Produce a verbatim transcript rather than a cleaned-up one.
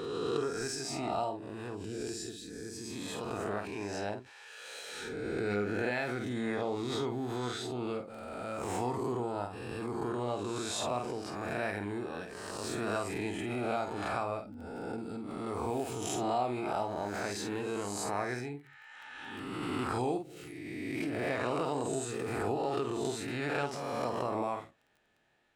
Uh, het is niet allemaal. Het is, het is iets wat de verwachtingen zijn. Uh, bedrijven die al niet zo goed voor stonden uh, voor corona, hebben corona doorgesparteld. We krijgen nu, als tweeduizend drieëntwintig eraan komt, gaan we een, een, een golf, een tsunami aan, aan faillissementen en ontslagen zien. Ik hoop, ik kijk altijd van de positieve, ik hoop altijd de positieve kant, dat daar maar